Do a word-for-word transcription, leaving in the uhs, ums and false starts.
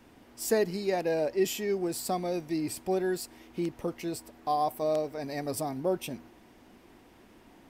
said he had an issue with some of the splitters he purchased off of an Amazon merchant.